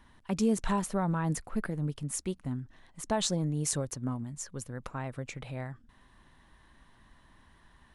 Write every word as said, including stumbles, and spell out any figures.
Ideas pass through our minds quicker than we can speak them, especially in these sorts of moments, was the reply of Richard Hare.